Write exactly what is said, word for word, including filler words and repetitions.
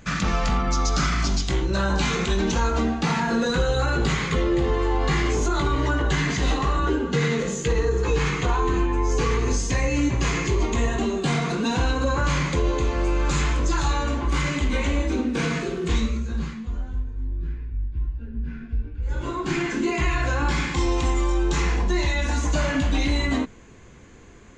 Now you've been trapped by love. Someone takes your heart and then says goodbye. So you say that you'll never love another. Time to play games and that's the reason why we'll be together. There's a certain feeling.